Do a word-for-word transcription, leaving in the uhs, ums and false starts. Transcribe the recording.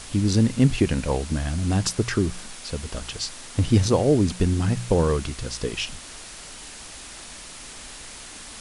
"He was an impudent old man, and that's the truth," said the Duchess, "and he has always been my thorough detestation."